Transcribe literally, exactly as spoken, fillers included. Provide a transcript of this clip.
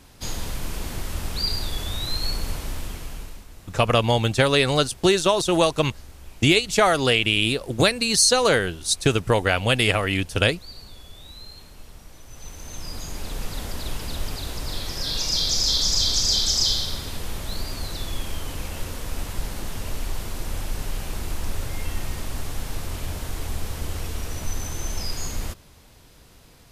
Coming up momentarily, and let's please also welcome the H R lady, Wendy Sellers, to the program. Wendy, how are you today?